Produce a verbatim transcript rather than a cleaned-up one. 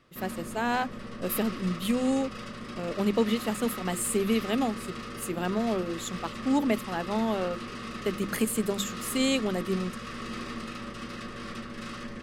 face à ça, euh, faire une bio. Euh, on n'est pas obligé de faire ça au format C V, vraiment. C'est, c'est vraiment euh, son parcours, mettre en avant euh, peut-être des précédents succès où on a démontré